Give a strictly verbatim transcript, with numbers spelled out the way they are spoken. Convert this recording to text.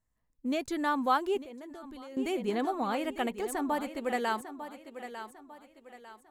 நேற்று நாம் வாங்கிய தென்னந்தோப்பிலிருந்தே தினமும் ஆயிரக்கணக்கில் சம்பாதித்து விடலாம்.